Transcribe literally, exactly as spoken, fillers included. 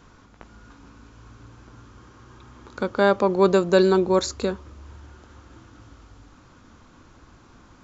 какая погода в дальногорске